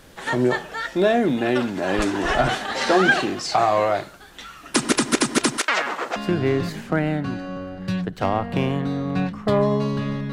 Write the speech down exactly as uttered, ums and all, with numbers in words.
From your... No, no, no. Uh, donkeys. Oh, all right. To his friend, the talking crow.